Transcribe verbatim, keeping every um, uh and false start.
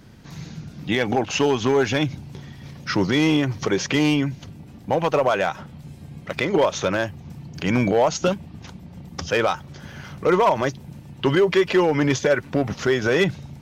Dia gostoso hoje, hein? Chuvinho, fresquinho, bom pra trabalhar. Pra quem gosta, né? Quem não gosta, sei lá. Lorival, mas tu viu o que, que o Ministério Público fez aí?